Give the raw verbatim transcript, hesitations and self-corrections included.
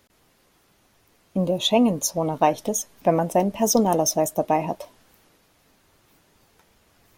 In der Schengen-Zone reicht es, wenn man seinen Personalausweis dabei hat.